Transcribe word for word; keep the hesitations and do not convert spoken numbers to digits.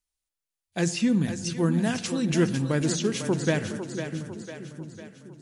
As humans, we're naturally driven by the search for better.